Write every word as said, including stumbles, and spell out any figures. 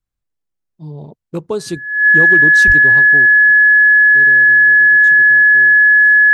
어, 몇 번씩 역을 놓치기도 하고, 내려야 되는 역을 놓치기도 하고,